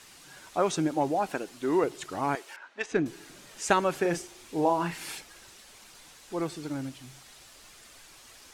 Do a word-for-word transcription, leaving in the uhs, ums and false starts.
I also met my wife at it. Do it. It's great. Listen, Summerfest, life. What else was I going to mention?